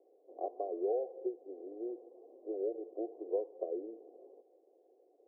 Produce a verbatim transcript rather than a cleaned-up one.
a maior fake news que um homem público do nosso país